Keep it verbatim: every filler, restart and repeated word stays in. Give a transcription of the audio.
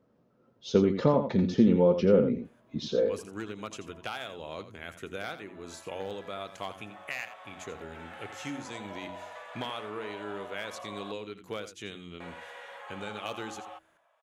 So we can't continue our journey, he said. There wasn't really much of a dialogue after that. It was all about talking at each other and accusing the moderator of asking a loaded question, and, and then others